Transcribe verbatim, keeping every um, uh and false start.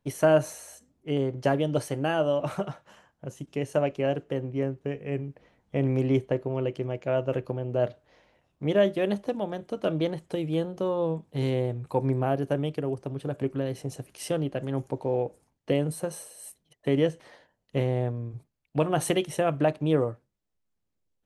quizás eh, ya habiendo cenado. Así que esa va a quedar pendiente en, en mi lista como la que me acabas de recomendar. Mira, yo en este momento también estoy viendo eh, con mi madre también, que nos gustan mucho las películas de ciencia ficción y también un poco tensas series. em, bueno, una serie que se llama Black Mirror.